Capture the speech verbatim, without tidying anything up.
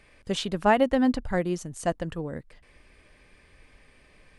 So she divided them into parties and set them to work.